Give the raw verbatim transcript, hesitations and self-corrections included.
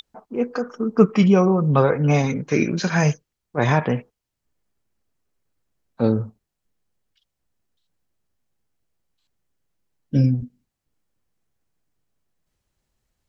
biết các thứ cực kỳ nhiều luôn mà lại nghe thấy cũng rất hay bài hát đấy. Ừ. Ừ.